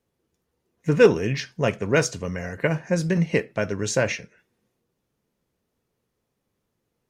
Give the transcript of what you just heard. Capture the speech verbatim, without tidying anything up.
The village, like the rest of America, has been hit by the recession.